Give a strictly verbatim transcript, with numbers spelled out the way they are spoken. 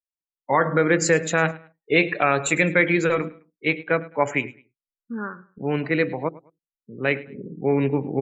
hot beverage से अच्छा एक चिकन पैटीज और एक कप कॉफी, हाँ वो उनके लिए बहुत लाइक वो उनको वो